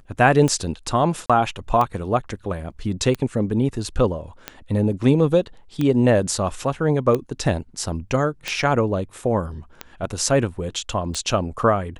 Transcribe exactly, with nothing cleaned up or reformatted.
At that instant, Tom flashed a pocket electric lamp he had taken from beneath his pillow, and in the gleam of it, he and Ned saw fluttering about the tent some dark, shadow-like form, at the sight of which Tom's chum cried,